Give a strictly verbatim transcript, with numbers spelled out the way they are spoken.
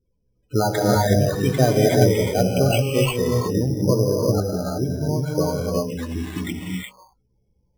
La característica de estos datos es el triunfo del nacionalismo sobre los